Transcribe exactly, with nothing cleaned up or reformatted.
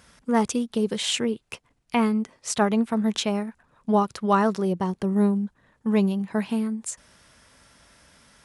Letty gave a shriek and, starting from her chair, walked wildly about the room, wringing her hands.